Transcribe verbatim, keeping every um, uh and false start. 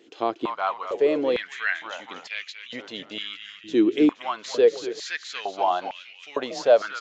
talking about with family and friends. You can text U T D to eight one six, six oh one, four seven